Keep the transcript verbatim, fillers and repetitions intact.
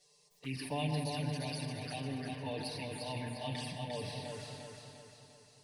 These findings from drug and recovery reports involving multiple